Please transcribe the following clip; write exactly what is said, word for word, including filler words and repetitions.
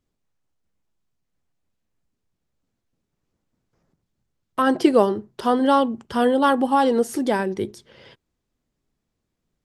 Antigon, Tanrılar, Tanrılar bu hale nasıl geldik?